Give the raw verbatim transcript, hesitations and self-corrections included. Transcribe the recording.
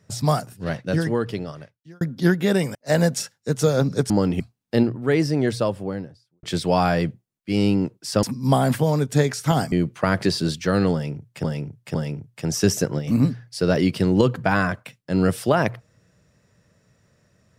this month. Right. That's you're, working on it. You're you're getting, and it's it's a it's one and raising your self-awareness, which is why being some mindful, and it takes time. You practices journaling, killing, killing consistently, mm-hmm. so that you can look back and reflect